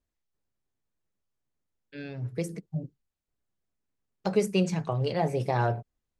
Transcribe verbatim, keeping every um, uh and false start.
Ừ, Christine, à, Christine chả có nghĩa là gì cả.